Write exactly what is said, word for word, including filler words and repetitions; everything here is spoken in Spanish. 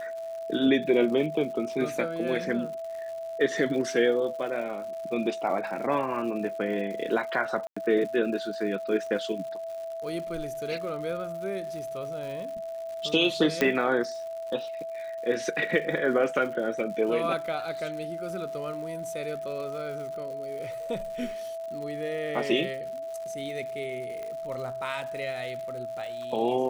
Literalmente, entonces No está como sabía ese, eso. ese museo para donde estaba el jarrón, donde fue la casa de, de donde sucedió todo este asunto. Oye, pues la historia de Colombia es bastante chistosa, ¿eh? No, no Sí, sí, sí, sabía. no, es, es, es, es bastante, bastante No, buena. acá, acá en México se lo toman muy en serio todo, ¿sabes? Es como muy de... muy ¿Así? de... Sí, de que por la patria y por el país y Oh,